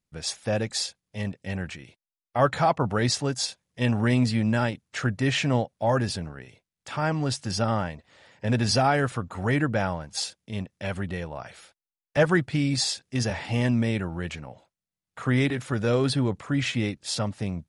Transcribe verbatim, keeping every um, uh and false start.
of aesthetics and energy. Our copper bracelets and rings unite traditional artisanry, timeless design, and a desire for greater balance in everyday life. Every piece is a handmade original, created for those who appreciate something